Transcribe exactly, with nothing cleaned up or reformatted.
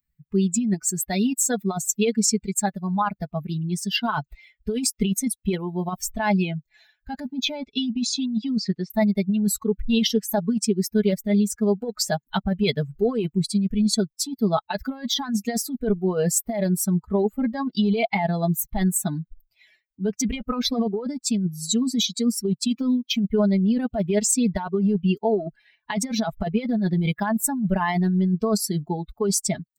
Поединок состоится в Лас-Вегасе тридцатого марта по времени США, то есть тридцать первого в Австралии. Как отмечает эй би си News, это станет одним из крупнейших событий в истории австралийского бокса, а победа в бое, пусть и не принесет титула, откроет шанс для супербоя с Терренсом Кроуфордом или Эрролом Спенсом. В октябре прошлого года Тим Цзю защитил свой титул чемпиона мира по версии дабл ю би о, одержав победу над американцем Брайаном Мендосой в Голд-Косте.